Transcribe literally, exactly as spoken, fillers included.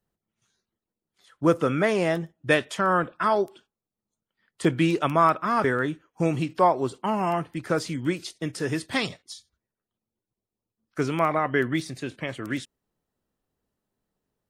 with a man that turned out to be Ahmaud Arbery, whom he thought was armed because he reached into his pants. Because Ahmaud Arbery reached into his pants for research.